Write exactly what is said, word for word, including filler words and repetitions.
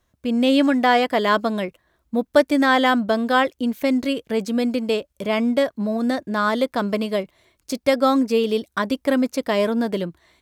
പിന്നെയുമുണ്ടായ കലാപങ്ങൾ മുപ്പത്തിനാലാം ബംഗാൾ ഇൻഫൻട്രി റെജിമെൻറ്റിൻ്റെ രണ്ട്, മൂന്ന്, നാല് കമ്പനികൾ ചിറ്റഗോങ് ജയിലിൽ അതിക്രമിച്ച് കയറുന്നതിലും